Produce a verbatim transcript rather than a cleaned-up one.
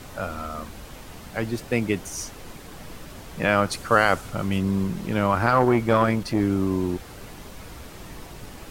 Um, I just think it's, you know, it's crap. I mean, you know, how are we going to